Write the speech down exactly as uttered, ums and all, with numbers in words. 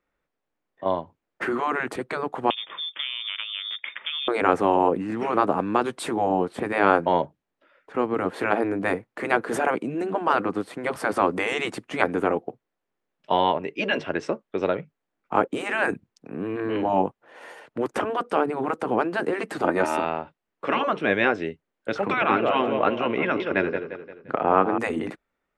어. 그거를 제껴놓고 방이라서 일부러 나도 안 마주치고 최대한 어. 트러블이 없으려 했는데 그냥 그 사람이 있는 것만으로도 신경 쓰여서 내일이 집중이 안 되더라고. 어, 근데 일은 잘했어? 그 사람이? 아, 일은 음, 뭐 못한 것도 아니고 그렇다고 완전 엘리트도 아니었어. 아, 그러면 좀 애매하지. 성격이 안 좋으면 안 좋으면 일이라도 잘해야 돼. 아, 근데 일